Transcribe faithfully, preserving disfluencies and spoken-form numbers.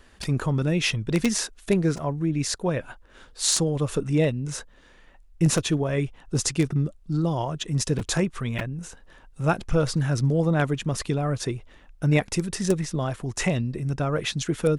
in combination. But if his fingers are really square, sawed off at the ends in such a way as to give them large instead of tapering ends, that person has more than average muscularity, and the activities of his life will tend in the directions referred